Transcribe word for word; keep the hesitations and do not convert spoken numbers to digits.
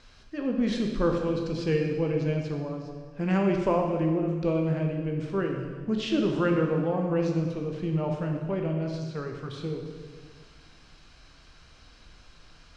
It would be superfluous to say what his answer was, and how he thought what he would have done had he been free, which should have rendered a long residence with a female friend quite unnecessary, forsooth.